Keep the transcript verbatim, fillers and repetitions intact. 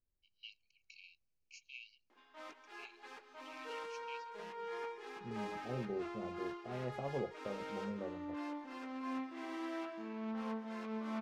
음, 아니 뭐 그냥 뭐 땅에 싸서 먹자 먹는다던가.